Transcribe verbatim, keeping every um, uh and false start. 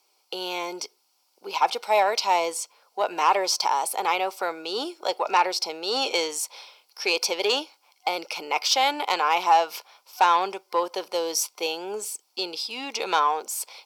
And we have to prioritize what matters to us. And I know for me, like what matters to me is creativity and connection. And I have found both of those things in huge amounts